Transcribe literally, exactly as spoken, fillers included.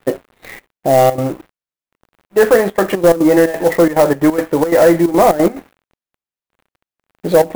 Um, different instructions on the internet will show you how to do it. The way I do mine is I'll